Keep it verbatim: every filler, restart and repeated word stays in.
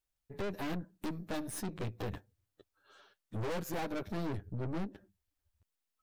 and emancipated. Words याद रखना है, women